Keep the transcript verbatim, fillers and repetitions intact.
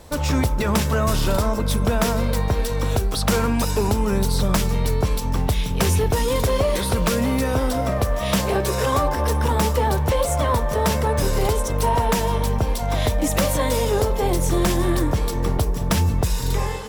Чуть не провожал бы тебя по скверам и улицам. Если бы не ты, если бы не я, я бы громко, как гром, пела песню о том, как бы без тебя не спится, не любится.